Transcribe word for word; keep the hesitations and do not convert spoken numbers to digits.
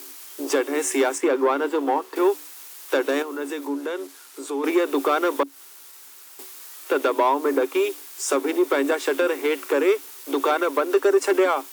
जॾहिं सियासी अॻवान जो मौत थियो तॾहिं हुन जे गुंडनि ज़ोरीअ दुकान त दबाव में ॾकी सभिनी पंहिंजा शटर हेठि करे दुकान बंदि करे छॾिया।